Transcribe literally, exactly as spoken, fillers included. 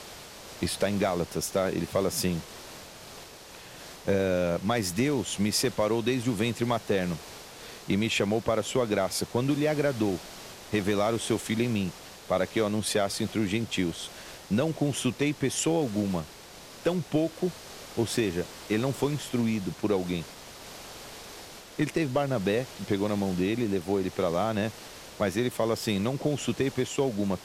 Isso está em Gálatas, tá? Ele fala assim, é, mas Deus me separou desde o ventre materno e me chamou para a sua graça, quando lhe agradou revelar o seu Filho em mim, para que eu anunciasse entre os gentios. Não consultei pessoa alguma, tampouco, ou seja, ele não foi instruído por alguém. Ele teve Barnabé, que pegou na mão dele, levou ele para lá, né? Mas ele fala assim, não consultei pessoa alguma,